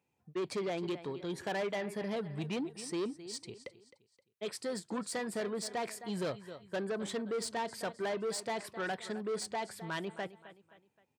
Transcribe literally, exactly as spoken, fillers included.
बेचे जाएंगे तो तो इसका राइट आंसर है with in same state. Next is goods and service tax is a consumption based tax, supply based tax, production based tax, manufacturing